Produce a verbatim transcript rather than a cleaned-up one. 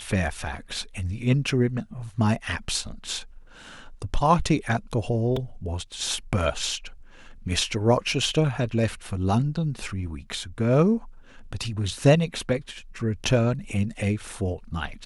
Fairfax in the interim of my absence. The party at the Hall was dispersed. Mister Rochester had left for London three weeks ago, but he was then expected to return in a fortnight.